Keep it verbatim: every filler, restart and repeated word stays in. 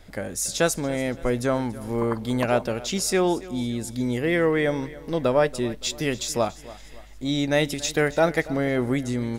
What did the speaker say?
Сейчас мы пойдем в генератор чисел и сгенерируем, ну давайте, четыре числа. И на этих четырех танках мы выйдем